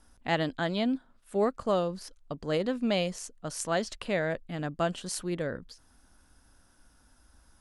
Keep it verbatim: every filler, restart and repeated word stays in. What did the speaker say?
Add an onion, four cloves, a blade of mace, a sliced carrot, and a bunch of sweet herbs.